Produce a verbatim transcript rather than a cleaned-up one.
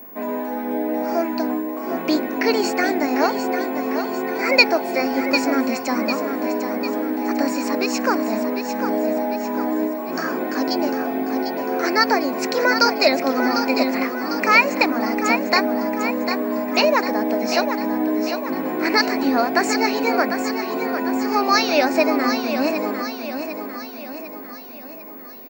ほんとびっくりしたんだよ。なんで突然引っ越しなんてしちゃうの？私寂しかったよ。あ、鍵ね。あなたに付きまとってる子が持ってるから返してもらっちゃった。迷惑だったでしょ。あなたには私がいるのに思いを寄せるなんてね。